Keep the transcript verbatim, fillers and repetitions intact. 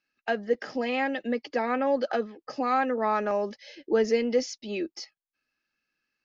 of the Clan MacDonald of Clonronald was in dispute.